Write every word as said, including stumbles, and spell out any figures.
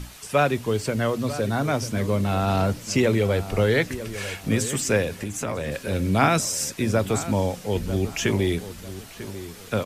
Stvari koje se ne odnose na nas, nego na cijeli ovaj projekt, nisu se ticale nas i zato smo odlučili